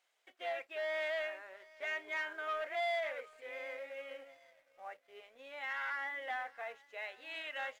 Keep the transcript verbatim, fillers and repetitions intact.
Norėsi, motinėlė, kas čia yra